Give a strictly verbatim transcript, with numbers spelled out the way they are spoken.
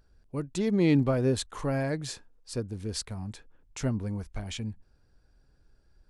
"What do you mean by this, Craggs?" said the Viscount, trembling with passion.